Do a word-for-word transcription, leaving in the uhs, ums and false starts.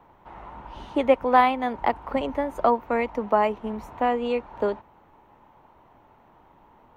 He declined an acquaintance's offer to buy him studier clothes.